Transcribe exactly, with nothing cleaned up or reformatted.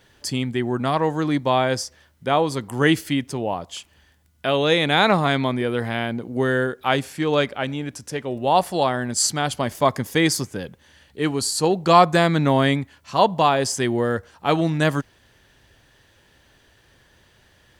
team. They were not overly biased. That was a great feat to watch. L A and Anaheim, on the other hand, where I feel like I needed to take a waffle iron and smash my fucking face with it. It was so goddamn annoying how biased they were. I will never...